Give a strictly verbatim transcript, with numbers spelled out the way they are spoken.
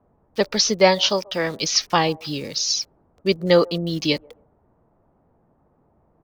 The presidential term is five years, with no immediate